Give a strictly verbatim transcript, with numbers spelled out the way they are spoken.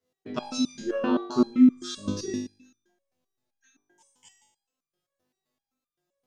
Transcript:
particulièrement connu pour son thé.